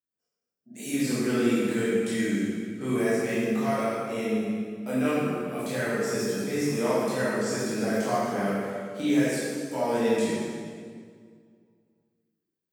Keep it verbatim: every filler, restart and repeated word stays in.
He was a really good dude who has been caught up in a number of terrible systems. Basically, all the terrible systems I've talked about, he has fallen into.